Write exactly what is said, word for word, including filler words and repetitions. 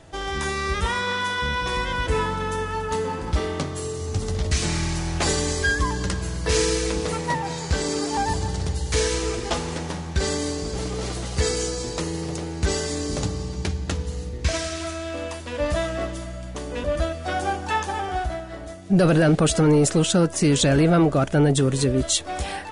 Dobar dan, poštovani slušalci, želim vam Gordana Đurđević.